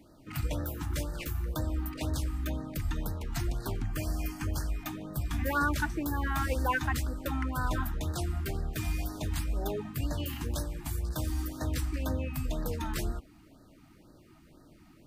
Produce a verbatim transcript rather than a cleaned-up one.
Kailangan kasi nga ilakad ko itong uh, pogi.